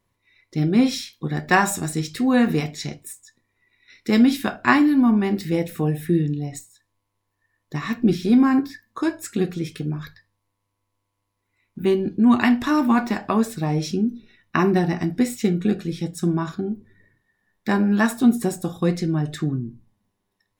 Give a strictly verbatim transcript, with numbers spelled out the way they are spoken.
der mich oder das, was ich tue, wertschätzt, der mich für einen Moment wertvoll fühlen lässt. Da hat mich jemand kurz glücklich gemacht. Wenn nur ein paar Worte ausreichen, andere ein bisschen glücklicher zu machen, dann lasst uns das doch heute mal tun.